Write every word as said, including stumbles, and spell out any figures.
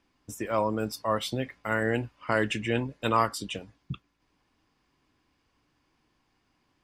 The elements arsenic, iron, hydrogen, and oxygen.